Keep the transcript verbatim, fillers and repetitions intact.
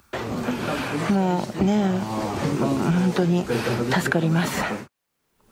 もうね、本当に助かります。